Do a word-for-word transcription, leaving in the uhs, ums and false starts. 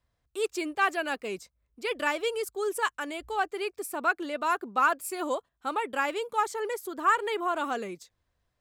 ई चिन्ताजनक अछि जे ड्राइविंग स्कूलसँ अनेको अतिरिक्त सबक लेबाक बाद सेहो हमर ड्राइविंग कौशलमे सुधार नहि भऽ रहल अछि।